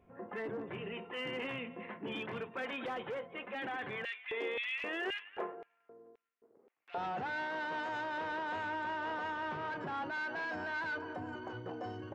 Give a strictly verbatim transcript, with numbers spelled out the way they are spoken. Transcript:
பெரும் இருட்டு நீ உருப்படியா ஏத்துக்கடா விளக்கு.